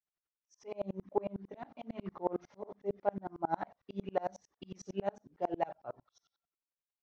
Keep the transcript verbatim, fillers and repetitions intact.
Se encuentra en el Golfo de Panamá y las Islas Galápagos.